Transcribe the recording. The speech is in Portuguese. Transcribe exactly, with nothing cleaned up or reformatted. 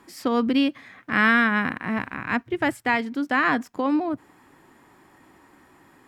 sobre a a a privacidade dos dados, como